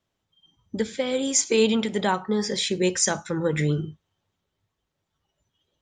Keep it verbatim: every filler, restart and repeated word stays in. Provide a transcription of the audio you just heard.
The fairies fade into the darkness as she wakes up from her dream.